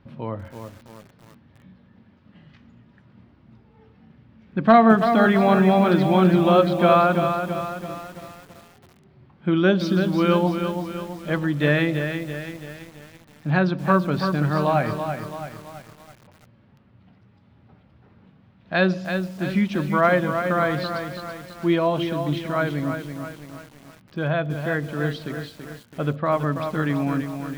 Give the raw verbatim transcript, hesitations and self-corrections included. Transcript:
Four. Four. Four. The Proverbs thirty-one woman is one who loves God, who lives His will every day, and has a purpose in her life. As, as the future bride of Christ, we all should be striving to have the characteristics of the Proverbs thirty-one